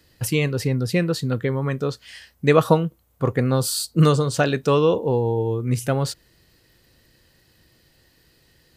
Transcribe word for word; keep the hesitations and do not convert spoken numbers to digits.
haciendo, haciendo, haciendo, sino que hay momentos de bajón porque nos, no nos sale todo o necesitamos